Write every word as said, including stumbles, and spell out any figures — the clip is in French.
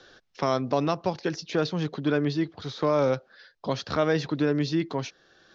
Enfin, dans n'importe quelle situation, j'écoute de la musique, pour que ce soit euh, quand je travaille, j'écoute de la musique, quand je